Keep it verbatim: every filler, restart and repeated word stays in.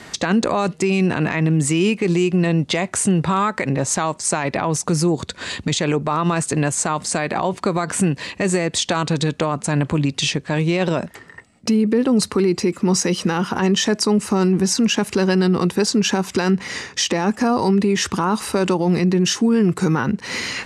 Standort den an einem See gelegenen Jackson Park in der Southside ausgesucht. Michelle Obama ist in der Southside aufgewachsen. Er selbst startete dort seine politische Karriere. Die Bildungspolitik muss sich nach Einschätzung von Wissenschaftlerinnen und Wissenschaftlern stärker um die Sprachförderung in den Schulen kümmern.